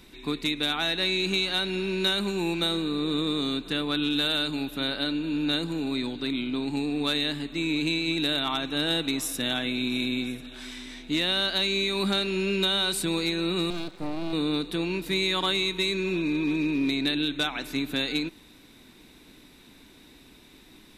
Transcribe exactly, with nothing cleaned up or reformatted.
كتب عليه أنه من تولاه فأنه يضله ويهديه إلى عذاب السعير. يا أيها الناس إن كنتم في ريب من البعث فإن